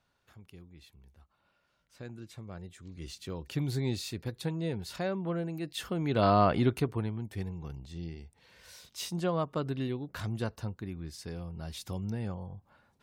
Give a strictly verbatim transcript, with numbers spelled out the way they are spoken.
함께하고 계십니다. 사연들 참 많이 주고 계시죠. 김승희 씨, 백천님 사연 보내는 게 처음이라 이렇게 보내면 되는 건지 친정 아빠 드리려고 감자탕 끓이고 있어요. 날씨 덥네요.